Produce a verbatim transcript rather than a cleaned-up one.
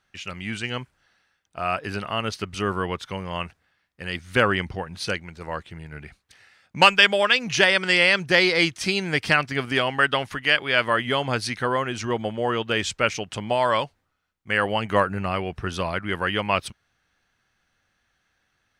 I'm using them, uh, is an honest observer of what's going on in a very important segment of our community. Monday morning, J M and the A M, day eighteen in the counting of the Omer. Don't forget, we have our Yom HaZikaron Israel Memorial Day special tomorrow. Mayor Weingarten and I will preside. We have our Yom Ha'atzmaut